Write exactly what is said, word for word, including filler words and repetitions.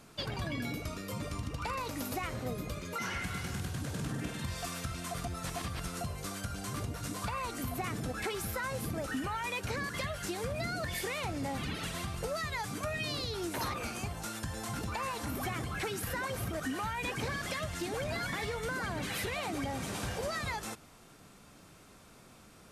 Exactly. Exactly. Precisely. Mordecai, don't you know, friend? What a breeze! Exactly. Precisely. Mordecai, don't you know? Are you mine, friend? What a